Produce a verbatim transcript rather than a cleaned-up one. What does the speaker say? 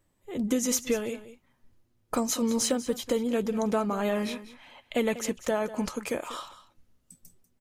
Désespérée, quand son ancien petit ami la demanda en mariage, elle accepta à contre-cœur.